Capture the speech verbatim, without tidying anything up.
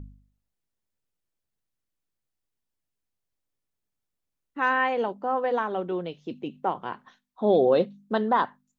ใช่แล้วก็เวลาเราดูในคลิปติ๊กตอกอ่ะโหยมันแบบ